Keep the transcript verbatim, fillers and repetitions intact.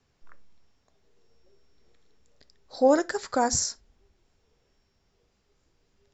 хоры кавказ